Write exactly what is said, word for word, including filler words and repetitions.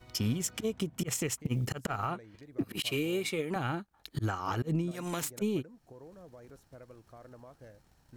चीज़्केक् इत्यस्य स्निग्धता विशेषेण लालनीयम् अस्ति।